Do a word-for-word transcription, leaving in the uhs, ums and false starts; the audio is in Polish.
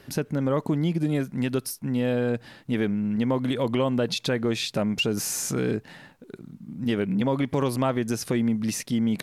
setnym roku nigdy nie, nie, doc- nie, nie wiem, nie mogli oglądać czegoś tam przez, nie wiem, nie mogli porozmawiać ze swoimi bliskimi,